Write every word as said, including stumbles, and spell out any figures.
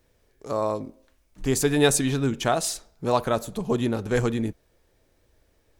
Uh, tie sedenia si vyžadujú čas, veľakrát sú to hodina, dve hodiny.